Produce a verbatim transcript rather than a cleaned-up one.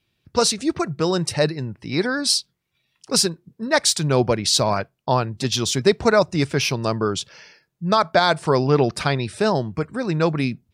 Plus, if you put Bill and Ted in theaters, listen, next to nobody saw it on digital stream. They put out the official numbers. Not bad for a little tiny film, but really nobody